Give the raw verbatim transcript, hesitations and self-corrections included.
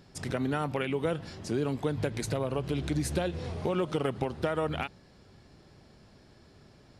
Que caminaban por el lugar se dieron cuenta que estaba roto el cristal, por lo que reportaron a